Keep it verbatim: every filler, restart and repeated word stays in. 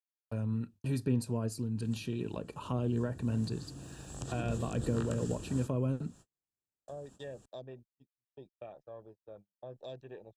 um, who's been to Iceland, and she like highly recommended uh, that I go whale watching if I went. Oh uh, yeah, I mean, you can speak facts. I was, um, I, I did it in